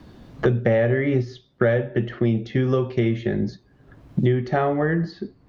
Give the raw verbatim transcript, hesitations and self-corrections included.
The battery is spread between two locations, Newtownwards